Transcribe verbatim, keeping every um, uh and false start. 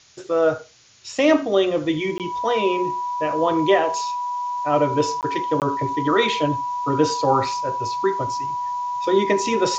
the sampling of the U V plane that one gets out of this particular configuration for this source at this frequency. So you can see the